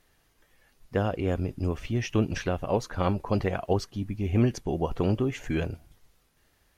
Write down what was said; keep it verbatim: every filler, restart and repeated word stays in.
Da er mit nur vier Stunden Schlaf auskam, konnte er ausgiebige Himmelsbeobachtungen durchführen.